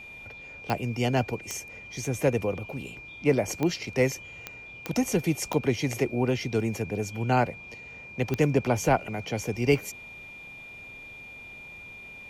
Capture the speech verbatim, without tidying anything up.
la Indianapolis și să stea de vorbă cu ei. El le-a spus, citez, puteți să fiți copleșiți de ură și dorință de răzbunare. Ne putem deplasa în această direcție.